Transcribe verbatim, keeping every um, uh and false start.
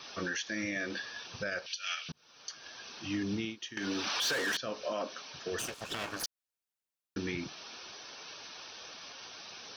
understand that uh, you need to set yourself up for success.